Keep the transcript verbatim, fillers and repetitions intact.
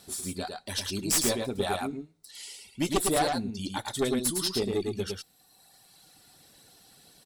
wieder erstrebenswerter werden? Wie gefährden die aktuellen Zustände in der